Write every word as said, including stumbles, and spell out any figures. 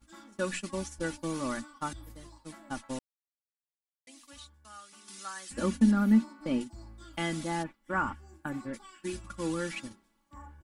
sociable circle or a confidential couple. Relinquished volume lies open on its face and as drops under extreme coercion.